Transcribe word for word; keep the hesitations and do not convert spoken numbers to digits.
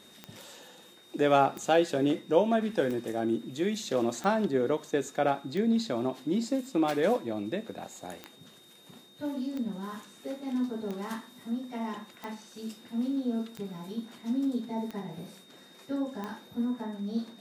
では最初にローマ人への手紙じゅういっ章のさんじゅうろく節からじゅうに章のに節までを読んでください。というのは、すべてのことが神から発し、神によってなり、神に至るからです。どうかこの神に